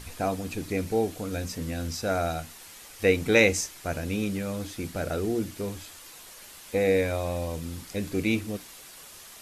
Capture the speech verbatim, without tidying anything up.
he estado mucho tiempo con la enseñanza de inglés para niños y para adultos, eh, um, el turismo.